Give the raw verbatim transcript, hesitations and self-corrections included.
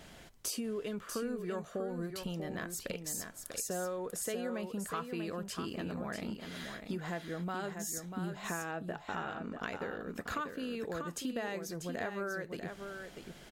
to improve to your improve whole routine, your whole in, that routine in that space. So say so, you're making coffee you're making or tea, in the, morning. tea in the morning. You have your mugs, you have, your mugs, you have, you have um, either the coffee, either the or, coffee the tea bags or, or, or whatever, whatever that you